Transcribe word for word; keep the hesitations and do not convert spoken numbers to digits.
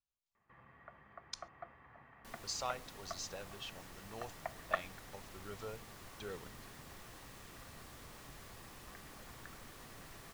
The site was established on the north bank of the river Derwent.